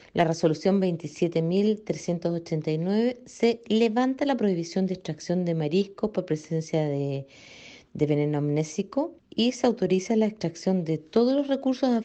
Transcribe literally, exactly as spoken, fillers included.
La resolución veintisiete mil trescientos ochenta y nueve se levanta la prohibición de extracción de mariscos por presencia de, de veneno amnésico y se autoriza la extracción de todos los recursos